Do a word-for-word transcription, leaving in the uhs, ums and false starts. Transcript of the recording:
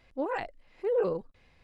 What? Who?